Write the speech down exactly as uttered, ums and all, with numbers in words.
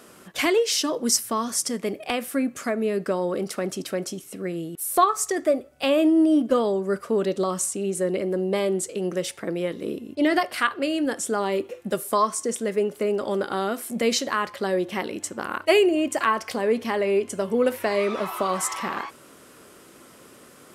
Kelly's shot was faster than every Premier goal in twenty twenty-three, faster than any goal recorded last season in the men's English Premier League. You know that cat meme that's like the fastest living thing on earth? They should add Chloe Kelly to that. They need to add Chloe Kelly to the Hall of Fame of fast cat.